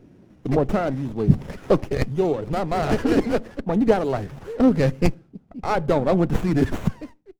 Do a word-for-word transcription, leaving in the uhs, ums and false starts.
the more time you waste. Okay. Yours, not mine. Come on, you got a life. Okay. I don't. I went to see this.